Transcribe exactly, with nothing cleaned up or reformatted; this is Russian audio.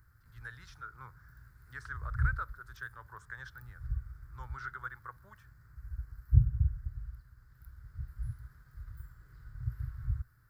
единолично, ну, если открыто отвечать на вопрос, конечно, нет. Но мы же говорим про путь.